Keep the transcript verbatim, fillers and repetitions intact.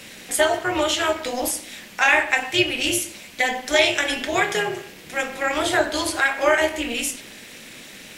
Self-promotional tools are activities that play an important pro promotional tools are or activities